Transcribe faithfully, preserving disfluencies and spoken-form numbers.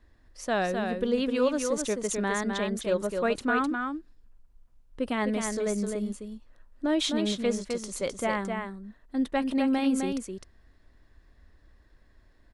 So, so you believe you you're the sister, sister of this man, man James Gilverthwaite, ma'am? Began, began Mister Lindsay, Lindsay, motioning the visitor to sit down, down and beckoning, beckoning Maisie. Maisie